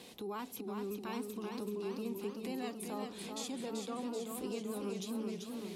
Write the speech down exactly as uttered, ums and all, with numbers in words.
sytuacji, powiem Państwu, że to mniej więcej tyle, co siedem domów jednorodzinnych